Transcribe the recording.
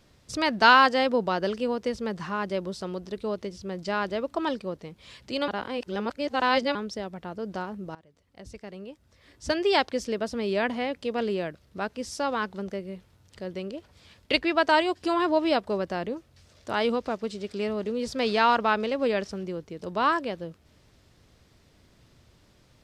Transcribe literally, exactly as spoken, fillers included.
इसमें दा आ जाए वो बादल के होते हैं, इसमें धा आ जाए वो समुद्र के होते हैं, जिसमें जा आ जाए वो कमल के होते हैं। तीनों नाम से आप हटा दो दा बारिद, ऐसे करेंगे। संधि आपके सिलेबस में यड़ है, केवल यड़, बाकी सब आंख बंद करके कर देंगे। ट्रिक भी बता रही हूँ क्यों है वो भी आपको बता रही हूँ, तो आई होप आपको चीज़ें क्लियर हो रही हूँ। जिसमें या और बा मिले वो यड़ संधि होती है, तो बा आ गया तो